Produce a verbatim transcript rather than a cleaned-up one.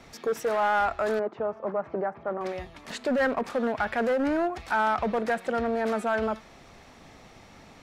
Skúsila niečo z oblasti gastronómie. Študujem obchodnú akadémiu a obor gastronómia ma zaujíma